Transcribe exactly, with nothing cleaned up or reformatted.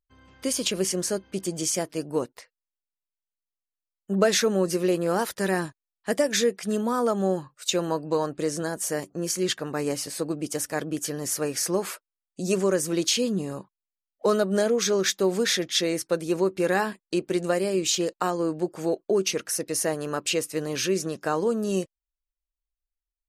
тысяча восемьсот пятидесятый год. К большому удивлению автора, а также к немалому, в чем мог бы он признаться, не слишком боясь усугубить оскорбительность своих слов, его развлечению, он обнаружил, что вышедшее из-под его пера и предваряющее алую букву очерк с описанием общественной жизни колонии